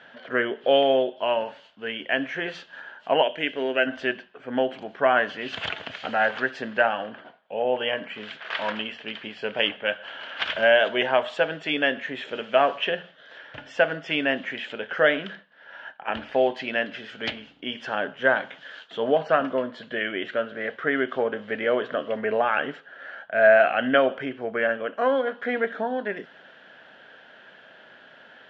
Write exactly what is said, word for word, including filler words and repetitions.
through all of the entries. A lot of people have entered for multiple prizes, and I've written down all the entries on these three pieces of paper. Uh, we have seventeen entries for the voucher, seventeen entries for the crane, and fourteen entries for the E-Type Jag. So what I'm going to do is going to be a pre-recorded video. It's not going to be live. Uh, I know people will be going, oh, it's pre-recorded.